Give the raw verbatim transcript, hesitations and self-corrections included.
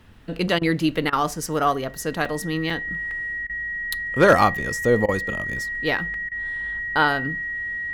done your deep analysis of what all the episode titles mean yet? They're obvious. They've always been obvious. Yeah. Um,